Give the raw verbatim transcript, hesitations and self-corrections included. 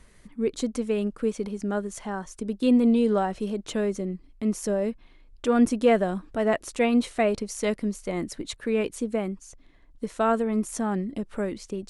Richard Devine quitted his mother's house to begin the new life he had chosen, and so, drawn together by that strange fate of circumstance which creates events, the father and son approached each